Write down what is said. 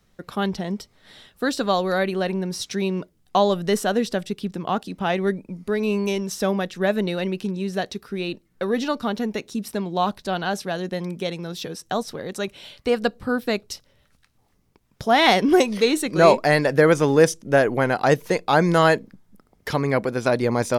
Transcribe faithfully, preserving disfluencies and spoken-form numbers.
content. First of all, we're already letting them stream all of this other stuff to keep them occupied. We're bringing in so much revenue, and we can use that to create original content that keeps them locked on us rather than getting those shows elsewhere. It's like they have the perfect plan, like basically. No, and there was a list that when I think I'm not coming up with this idea myself.